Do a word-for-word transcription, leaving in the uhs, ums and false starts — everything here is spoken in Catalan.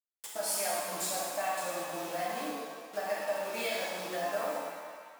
especial concertats o en conveni, la categoria de cuidador